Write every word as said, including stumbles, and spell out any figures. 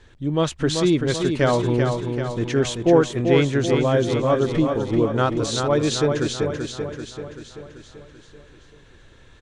You must perceive, Mister Calhoun, that your sport endangers the lives of other people who have not the slightest interest in it.